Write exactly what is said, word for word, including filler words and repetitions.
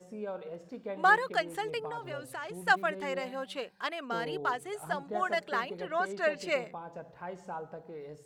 મારો કન્સલ્ટિંગનો વ્યવસાય સફળ થઈ રહ્યો છે અને મારી પાસે સંપૂર્ણ ક્લાયન્ટ રોસ્ટર છે.